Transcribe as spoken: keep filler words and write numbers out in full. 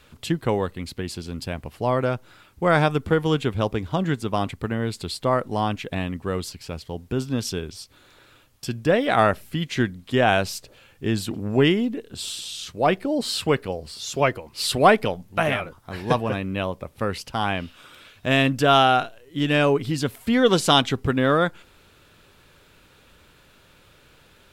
two co-working spaces in Tampa, Florida, where I have the privilege of helping hundreds of entrepreneurs to start, launch, and grow successful businesses. Today, our featured guest is Wade Swikel Swickles. Swikel. Swikel. Bam. I love when I nail it the first time. And, uh, you know, he's a fearless entrepreneur.